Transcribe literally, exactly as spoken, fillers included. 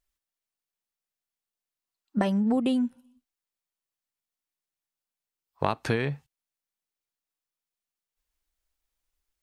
Bánh pudding. 와플.